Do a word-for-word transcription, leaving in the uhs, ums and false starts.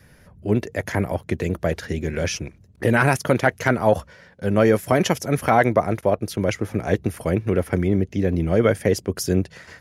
Und er kann auch Gedenkbeiträge löschen. Der Nachlasskontakt kann auch neue Freundschaftsanfragen beantworten, zum Beispiel von alten Freunden oder Familienmitgliedern, die neu bei Facebook sind.